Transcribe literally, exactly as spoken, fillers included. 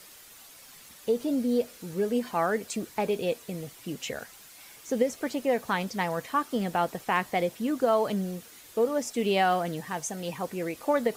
it can be really hard to edit it in the future. So this particular client and I were talking about the fact that if you go and you go to a studio and you have somebody help you record the